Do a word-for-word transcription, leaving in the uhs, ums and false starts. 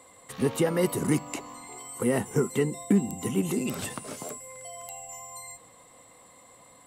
Nødt jeg med et rykk, for jeg hørte en underlig lyd.